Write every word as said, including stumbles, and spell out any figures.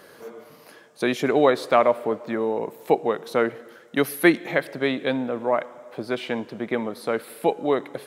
So you should always start off with your footwork. So your feet have to be in the right position to begin with. So footwork